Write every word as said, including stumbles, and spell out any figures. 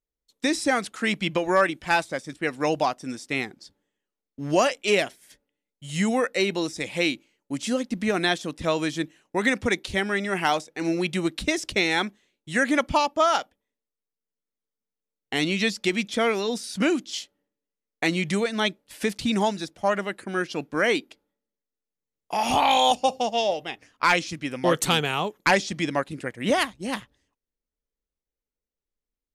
this sounds creepy, but we're already past that since we have robots in the stands. What if you were able to say, hey, would you like to be on national television? We're going to put a camera in your house, and when we do a kiss cam, you're going to pop up. And you just give each other a little smooch. And you do it in like fifteen homes as part of a commercial break. Oh, man. I should be the marketing. Or timeout. I should be the marketing director. Yeah, yeah.